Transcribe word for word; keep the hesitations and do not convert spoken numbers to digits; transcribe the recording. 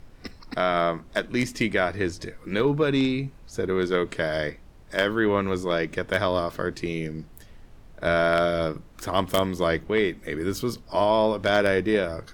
Um, at least he got his due. Nobody said it was okay. Everyone was like, get the hell off our team. Uh, Tom Thumb's like, wait, maybe this was all a bad idea.